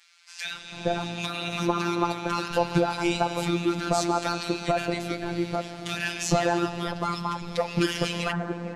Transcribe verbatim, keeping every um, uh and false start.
Barang siapa mampu